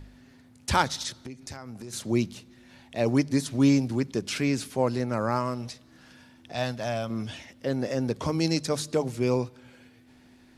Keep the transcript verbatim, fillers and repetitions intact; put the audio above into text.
touched big time this week uh, with this wind, with the trees falling around. And um, in, in the community of Stockville,